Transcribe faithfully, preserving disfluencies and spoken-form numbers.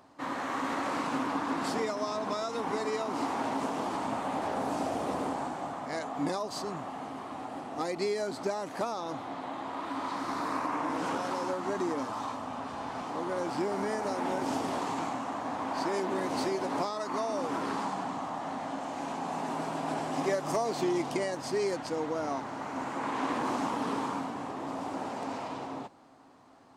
You see a lot of my other videos at Nelson Ideas dot com. There's a lot of other videos. We're going to zoom in on this. See if we can see the pot of gold. If you get closer, you can't see it so well.